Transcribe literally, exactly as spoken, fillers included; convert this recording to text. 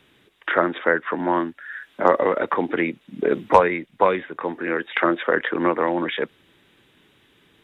transferred from one, or, or a company buy, buys the company, or it's transferred to another ownership.